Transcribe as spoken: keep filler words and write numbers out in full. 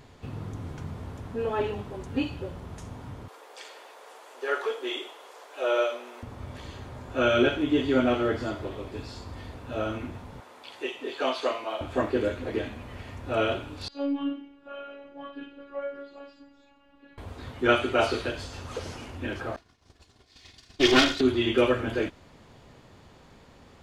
No hay un conflicto. There could be. Um, uh, let me give you another example of this. Um, it, it comes from uh, from Quebec again. Uh, someone uh, wanted a driver's license. You have to pass a test in a car. He went to the government